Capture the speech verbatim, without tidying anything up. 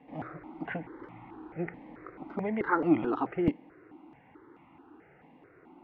คือคือไม่มีทางอื่นเลยเหรอครับพี่